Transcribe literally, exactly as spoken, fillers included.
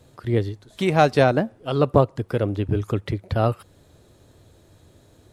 शुक्रिया जी। की हाल चाल है? अल्लाह पाक दा करम जी, बिल्कुल ठीक ठाक।